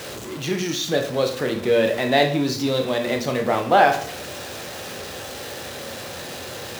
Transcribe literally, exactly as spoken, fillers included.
Juju Smith was pretty good, and then he was dealing when Antonio Brown left.